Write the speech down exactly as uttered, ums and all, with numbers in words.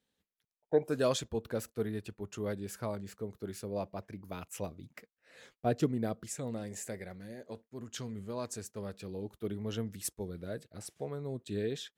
Tento ďalší podcast, ktorý idete počúvať, je s chalaniskom, ktorý sa volá Patrik Václavík. Paťo mi napísal na Instagrame, odporúčil mi veľa cestovateľov, ktorých môžem vyspovedať a spomenul tiež